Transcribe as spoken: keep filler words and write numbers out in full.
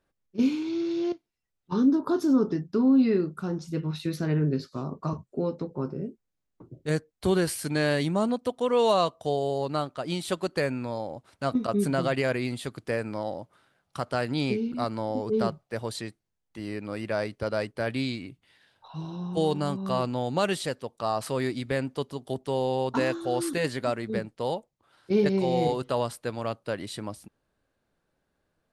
ええ、バンド活動ってどういう感じで募集されるんですか？学校とかで？えっとですね、今のところは、こう、なんか飲食店の、なんうんかつながうんうん。りある飲食店の方に、あええの、歌っええ、てほしいっていうのを依頼いただいたり、こう、なんかあはの、マルシェとか、そういうイベントとごとあ。あで、こう、ステージがあるイあ、うんうん。ベントえで、こう、ええええ、歌わせてもらったりします。